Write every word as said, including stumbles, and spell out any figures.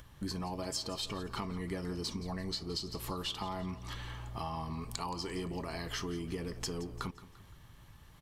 And all that stuff started coming together this morning, so this is the first time um, I was able to actually get it to come